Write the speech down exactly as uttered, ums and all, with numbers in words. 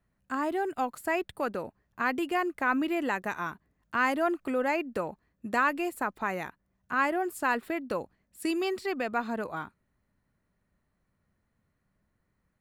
Iron ᱚᱠᱥᱟᱤᱰ ᱠᱚᱫᱚ ᱟᱹᱰᱤᱜᱟᱱ ᱠᱟᱹᱢᱤ ᱨᱮ ᱞᱟᱜᱟᱜᱼᱟ ᱾ ᱟᱭᱨᱚᱱ ᱠᱞᱚᱨᱟᱭᱤᱰ ᱫᱚ ᱫᱟᱜᱼᱮ ᱥᱟᱯᱷᱟᱭᱟ ᱾ ᱟᱭᱨᱚᱱ ᱥᱟᱞᱯᱷᱮᱴ ᱫᱚ ᱥᱤᱢᱮᱱᱴ ᱨᱮ ᱵᱮᱵᱚᱦᱟᱨᱚᱜᱼᱟ ᱾